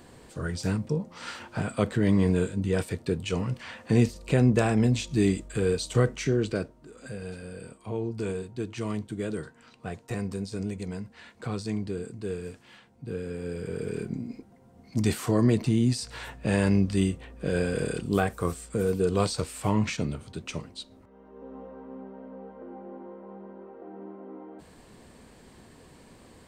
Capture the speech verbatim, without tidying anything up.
for example, uh, occurring in the, in the affected joint, and it can damage the uh, structures that uh, hold the, the joint together, like tendons and ligament, causing the, the, the deformities and the uh, lack of, uh, the loss of function of the joints.